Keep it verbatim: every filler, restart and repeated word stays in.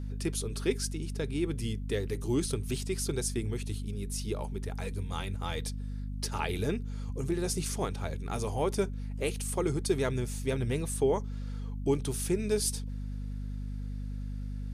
Tipps und Tricks, die ich da gebe, die, der, der größte und wichtigste, und deswegen möchte ich ihn jetzt hier auch mit der Allgemeinheit teilen und will dir das nicht vorenthalten. Also heute echt volle Hütte, wir haben eine, wir haben eine Menge vor und du findest